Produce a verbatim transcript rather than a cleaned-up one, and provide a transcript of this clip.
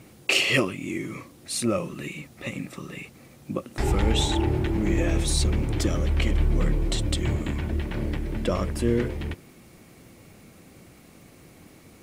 kill you slowly, painfully. But first, we have some delicate work to do. Doctor,